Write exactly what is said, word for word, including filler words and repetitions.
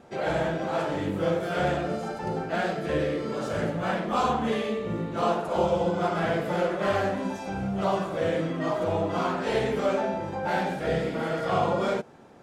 Ben haar lieve vent en dikwijls zegt mijn mami dat oma mij verwent. Dan glimlacht oma even en geeft me gauw een